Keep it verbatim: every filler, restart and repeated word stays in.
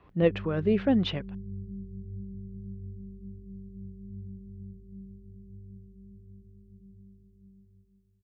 Noteworthy friendship.